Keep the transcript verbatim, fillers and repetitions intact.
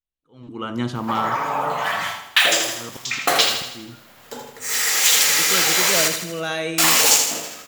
Keunggulannya sama hal positif tadi. Jadi kayak gitu tuh harus mulai